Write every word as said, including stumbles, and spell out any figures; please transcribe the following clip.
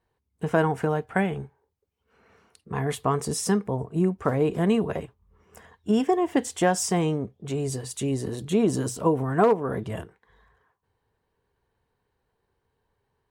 if I don't feel like praying? My response is simple. You pray anyway. Even if it's just saying Jesus, Jesus, Jesus over and over again.